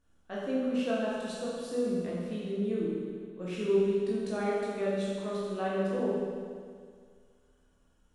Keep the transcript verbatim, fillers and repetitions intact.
I think we shall have to stop soon and feed the mule, or she will be too tired to get us across the line at all.